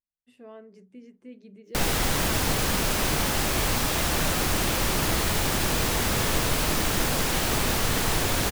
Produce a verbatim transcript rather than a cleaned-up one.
Şu an ciddi ciddi gideceğim.